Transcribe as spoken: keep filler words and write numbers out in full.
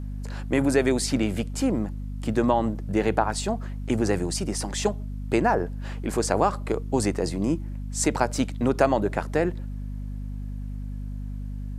Mais vous avez aussi les victimes qui demandent des réparations et vous avez aussi des sanctions pénales. Il faut savoir qu'aux États-Unis, ces pratiques, notamment de cartel,